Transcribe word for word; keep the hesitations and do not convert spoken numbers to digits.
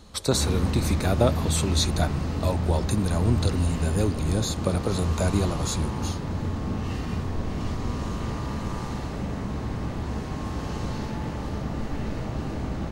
La proposta serà notificada al sol·licitant, el qual tindrà un termini de deu dies per a presentar-hi al·legacions.